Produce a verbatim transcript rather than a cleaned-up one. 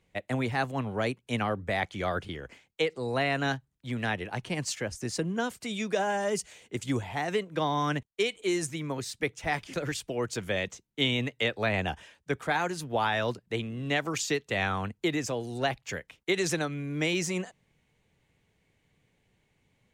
And we have one right in our backyard here. Atlanta United. I can't stress this enough to you guys. If you haven't gone, it is the most spectacular sports event in Atlanta. The crowd is wild. They never sit down. It is electric. It is an amazing